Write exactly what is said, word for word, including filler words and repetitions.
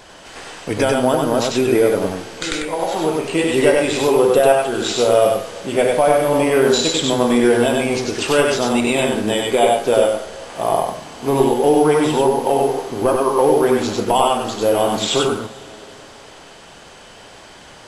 We've done one, let's do the other one. Also with the kit, you got these little adapters. Uh, you got five millimeter and six millimeter, and that means the threads on the end, and they've got uh, uh, little O-rings, little o rubber O-rings at the bottoms that on certain